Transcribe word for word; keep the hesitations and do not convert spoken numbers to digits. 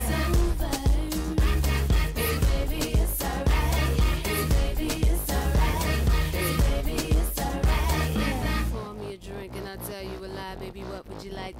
Baby, what would you like